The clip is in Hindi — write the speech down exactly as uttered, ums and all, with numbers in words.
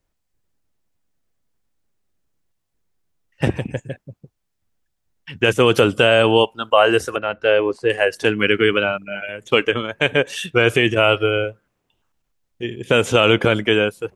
जैसे वो चलता है, वो अपने बाल जैसे बनाता है, वो उससे हेयर स्टाइल मेरे को ही बनाना है छोटे में। वैसे ही झाड़ रहा है, शाहरुख खान के जैसे।